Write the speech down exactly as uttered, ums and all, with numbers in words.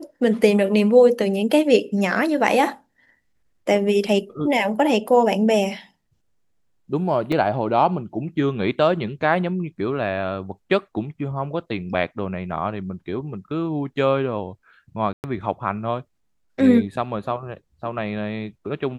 Mình tìm được niềm vui từ những cái việc nhỏ như vậy á, tại vì thầy Ừ, nào cũng có thầy cô bạn bè. đúng rồi, với lại hồi đó mình cũng chưa nghĩ tới những cái giống như kiểu là vật chất, cũng chưa không có tiền bạc đồ này nọ, thì mình kiểu mình cứ vui chơi đồ ngoài cái việc học hành thôi. Ừ. Thì xong rồi sau này, sau này, này nói chung